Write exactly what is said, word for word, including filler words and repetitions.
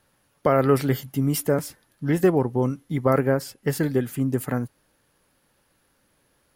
Para los legitimistas, Luis de Borbón y Vargas es el delfín de Francia.